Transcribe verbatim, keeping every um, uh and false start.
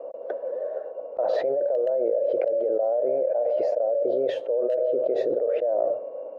Ας είναι καλά οι αρχικαγκελάροι, αρχιστράτηγοι, στόλαρχοι και συντροφιά.